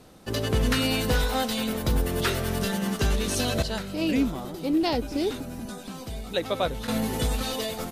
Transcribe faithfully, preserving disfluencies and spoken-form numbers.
என்னாச்சு? இல்ல இப்ப பாரு.